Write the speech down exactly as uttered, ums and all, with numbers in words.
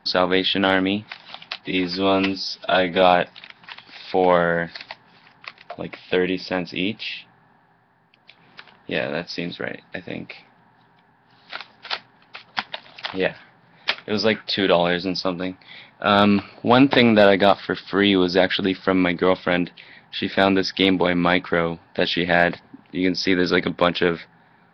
Salvation Army. These ones I got for like thirty cents each. Yeah, that seems right, I think. Yeah, it was like two dollars and something. Um, one thing that I got for free was actually from my girlfriend. She found this Game Boy Micro that she had. You can see there's like a bunch of